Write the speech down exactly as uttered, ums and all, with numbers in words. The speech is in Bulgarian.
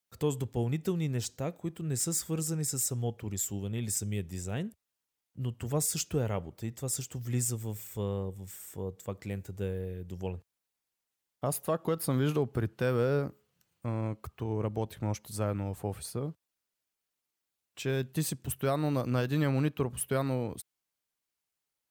т.е. допълнителни неща, които не са свързани с самото рисуване или самия дизайн, но това също е работа и това също влиза в, в, в това клиента да е доволен. Аз това, което съм виждал при тебе, като работихме още заедно в офиса, че ти си постоянно на, на единия монитор, постоянно